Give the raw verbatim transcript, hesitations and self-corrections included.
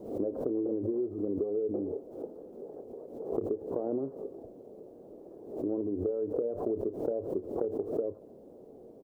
Next thing we're going to do is we're going to go ahead and put this primer. You want to be very careful with this stuff, this purple stuff.